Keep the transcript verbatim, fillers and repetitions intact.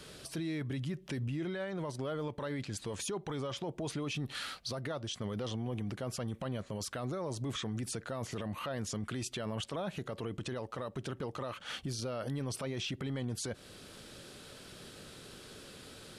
Бригитте Бирляйн возглавила правительство. Все произошло после очень загадочного и даже многим до конца непонятного скандала с бывшим вице-канцлером Хайнцем Кристианом Штрахе, который потерял, потерпел крах из-за ненастоящей племянницы